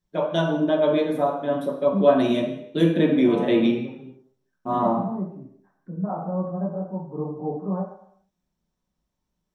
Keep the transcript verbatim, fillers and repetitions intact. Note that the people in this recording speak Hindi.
अपना घूमना कभी भी साथ में हम सबका हुआ नहीं है, तो एक ट्रिप भी हो जाएगी। हाँ। तुम ना अपना, तुम्हारे पास वो गोप्रो है?